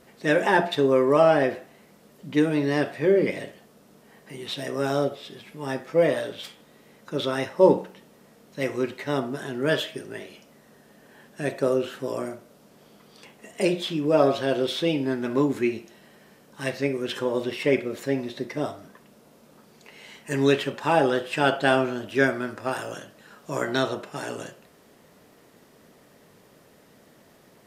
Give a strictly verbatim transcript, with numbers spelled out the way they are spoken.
they're apt to arrive during that period. And you say, well, it's, it's my prayers, because I hoped they would come and rescue me. That goes for... H G Wells had a scene in the movie, I think it was called The Shape of Things to Come, in which a pilot shot down a German pilot, or another pilot.